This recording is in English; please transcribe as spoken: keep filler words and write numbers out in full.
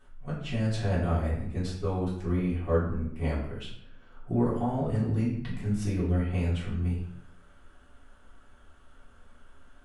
What chance had I against those three hardened gamblers, who were all in league to conceal their hands from me?